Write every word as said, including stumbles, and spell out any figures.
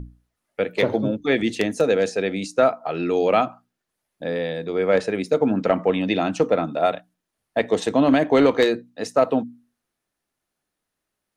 perché certo. comunque Vicenza deve essere vista, allora, eh, doveva essere vista come un trampolino di lancio per andare. Ecco, secondo me quello che è stato un